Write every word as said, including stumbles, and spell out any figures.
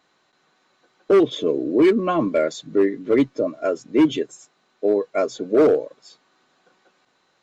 Also, will numbers be written as digits or as words?